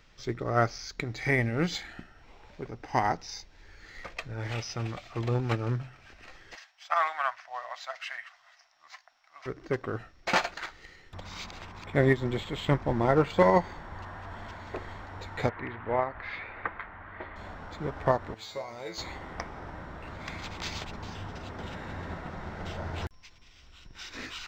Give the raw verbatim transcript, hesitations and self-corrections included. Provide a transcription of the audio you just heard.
See, glass containers with the pots. And I have some aluminum. It's not aluminum foil, it's actually a little bit thicker. Okay, I'm using just a simple miter saw to cut these blocks to the proper size.